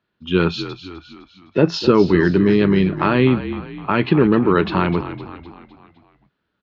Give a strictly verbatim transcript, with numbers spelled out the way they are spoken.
Just that's so weird to me. I mean, I I can remember a time with